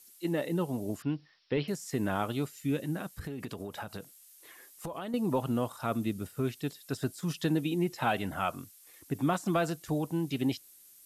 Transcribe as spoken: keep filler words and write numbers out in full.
in Erinnerung rufen, welches Szenario für Ende April gedroht hatte. Vor einigen Wochen noch haben wir befürchtet, dass wir Zustände wie in Italien haben, mit massenweise Toten, die wir nicht